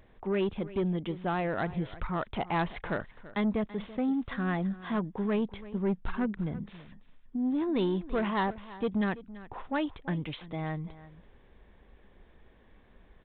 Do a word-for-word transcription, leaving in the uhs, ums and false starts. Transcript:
great had been the desire on his part to ask her, and at the same time how great the repugnance. Lily, perhaps, did not quite understand.